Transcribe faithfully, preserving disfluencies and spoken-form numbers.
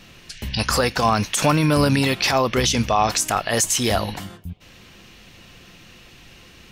and click on twenty millimeter calibration box dot S T L.